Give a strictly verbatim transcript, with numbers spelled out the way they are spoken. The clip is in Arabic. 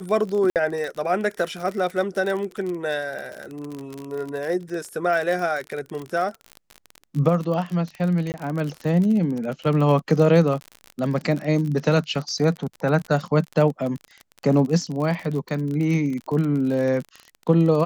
برضو يعني طب عندك ترشيحات لأفلام تانية ممكن آه، ن- نعيد استماع إليها كانت ممتعة؟ برضو أحمد حلمي ليه عمل تاني من الأفلام اللي هو كده رضا، لما كان قايم بثلاث شخصيات والتلاتة إخوات توأم كانوا باسم واحد، وكان ليه كل كل